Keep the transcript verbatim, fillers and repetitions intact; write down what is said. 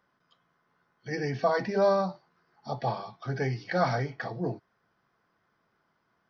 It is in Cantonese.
你哋快啲啦!阿爸佢哋而家喺九龍